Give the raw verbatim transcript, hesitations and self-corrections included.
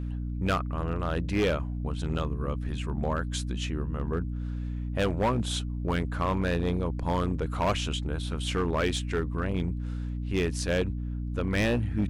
Not on an idea, was another of his remarks that she remembered. And once, when commenting upon the cautiousness of Sir Leicester Grane, he had said, "The man who